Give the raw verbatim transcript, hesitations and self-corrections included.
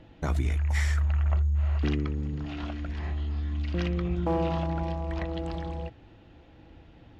na věč.